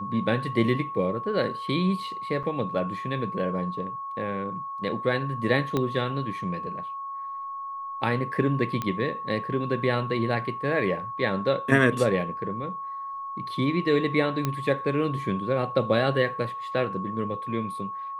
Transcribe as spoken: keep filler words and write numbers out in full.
Bir, bence delilik bu arada da şeyi hiç şey yapamadılar, düşünemediler bence. Ee, ya Ukrayna'da direnç olacağını düşünmediler. Aynı Kırım'daki gibi. e, Kırım'ı da bir anda ilhak ettiler ya. Bir anda yuttular Evet. yani Kırım'ı. Kiev'i de öyle bir anda yutacaklarını düşündüler. Hatta bayağı da yaklaşmışlardı. Bilmiyorum hatırlıyor musun?